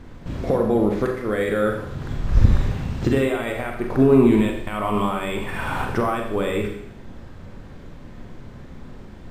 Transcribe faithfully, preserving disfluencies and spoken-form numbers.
portable refrigerator. Today I have the cooling unit out on my driveway